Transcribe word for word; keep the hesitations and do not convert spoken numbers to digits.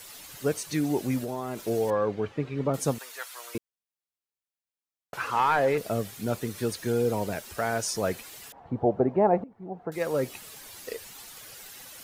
let's do what we want, or we're thinking about something differently. High of nothing feels good, all that press, like people. But again, I think people forget, like,